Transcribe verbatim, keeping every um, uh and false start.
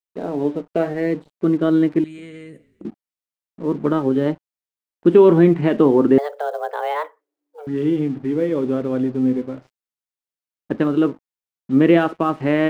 क्या हो सकता है जिसको निकालने के लिए और बड़ा हो जाए? कुछ और हिंट है तो और दे सकते हो तो बताओ यार। यही हिंट थी भाई, औजार वाली तो मेरे पास। अच्छा, मतलब मेरे आसपास है